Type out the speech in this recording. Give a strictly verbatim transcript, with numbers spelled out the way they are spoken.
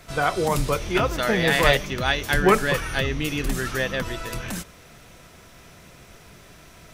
that one, but the I'm other sorry, thing is I like... Had to. I, I regret, when, I immediately regret everything.